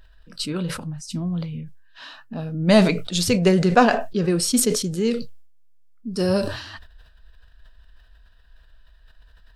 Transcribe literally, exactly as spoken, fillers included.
lectures, les formations, les... Euh, mais avec, je sais que dès le départ, il y avait aussi cette idée de